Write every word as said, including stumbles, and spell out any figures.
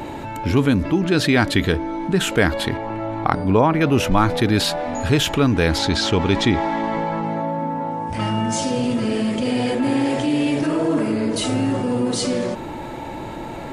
Juventude asiática, desperte. A glória dos mártires resplandece sobre ti.